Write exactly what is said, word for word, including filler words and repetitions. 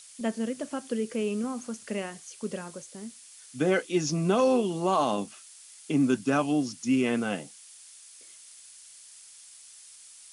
datorită faptului că ei nu au fost creați cu dragoste, there is no love in the devil's D N A.